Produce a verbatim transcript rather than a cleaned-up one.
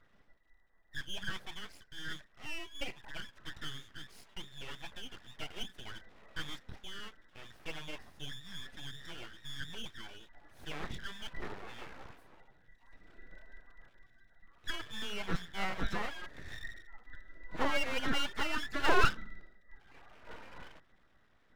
The audio for this is uh, not great because it's unlogical but hopefully it is clear and fun enough for you to enjoy the inaugural Flash in the Parliament. Good morning, Amazon! How are you going to